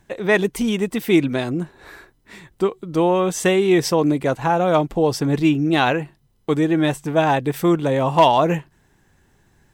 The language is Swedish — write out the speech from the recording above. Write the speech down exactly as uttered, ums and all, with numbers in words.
väldigt tidigt i filmen då, då säger Sonic att här har jag en påse med ringar och det är det mest värdefulla jag har.